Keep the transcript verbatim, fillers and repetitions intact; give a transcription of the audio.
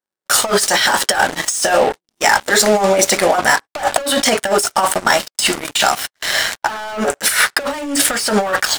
close to half done. So yeah, there's a long ways to go on that. But those would take those off of my to-read shelf. Um, going for some more